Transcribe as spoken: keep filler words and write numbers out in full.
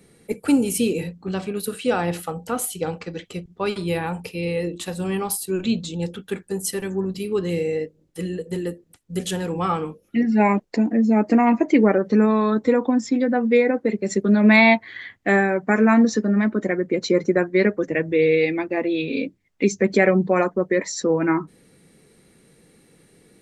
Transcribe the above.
E quindi sì, la filosofia è fantastica anche perché poi è anche, cioè sono le nostre origini, è tutto il pensiero evolutivo de- del, del- del genere umano. Esatto, esatto. No, infatti guarda, te lo, te lo consiglio davvero perché secondo me, eh, parlando, secondo me potrebbe piacerti davvero, potrebbe magari rispecchiare un po' la tua persona.